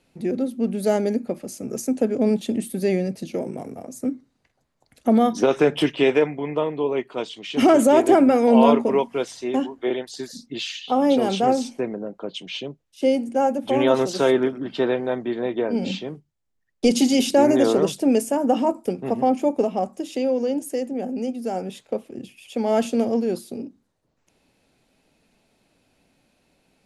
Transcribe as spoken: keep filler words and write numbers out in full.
diyoruz. Bu düzelmeli kafasındasın. Tabii onun için üst düzey yönetici olman lazım. Ama Zaten Türkiye'den bundan dolayı kaçmışım. ha, Türkiye'de zaten ben ondan ağır kork- bürokrasi, Heh, bu verimsiz iş aynen çalışma ben sisteminden kaçmışım. şeylerde falan da Dünyanın sayılı çalıştım. ülkelerinden birine Hı. gelmişim. Geçici işlerde de Dinliyorum. çalıştım mesela, rahattım. Hı hı. Kafam çok rahattı. Şey olayını sevdim yani, ne güzelmiş. Kafa, şu maaşını alıyorsun.